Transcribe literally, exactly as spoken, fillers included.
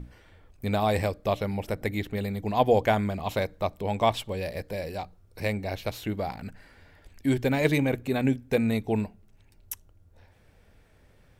niin ne aiheuttaa semmoista, että tekisi mieli niin kuin avokämmen asettaa tuohon kasvojen eteen ja henkäistä syvään. Yhtenä esimerkkinä nytten niin kuin